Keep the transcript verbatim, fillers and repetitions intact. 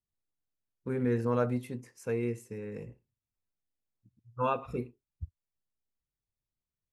Oui, mais ils ont l'habitude. Ça y est, c'est... Ils ont appris.